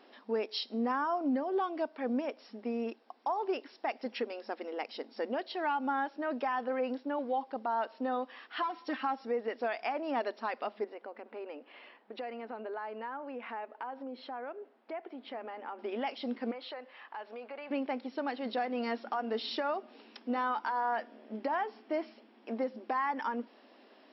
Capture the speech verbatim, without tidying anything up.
which now no longer permits the all the expected trimmings of an election. So no charamas, no gatherings, no walkabouts, no house-to-house visits or any other type of physical campaigning. Joining us on the line now, we have Azmi Sharum, Deputy Chairman of the Election Commission. Azmi, good evening. Thank you so much for joining us on the show. Now, uh, does this, this ban on